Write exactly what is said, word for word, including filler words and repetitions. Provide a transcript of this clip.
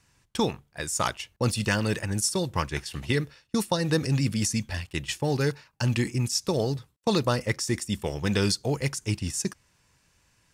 Tom as such. Once you download and install projects from here, you'll find them in the V C package folder under installed, followed by x sixty-four Windows or x eighty-six.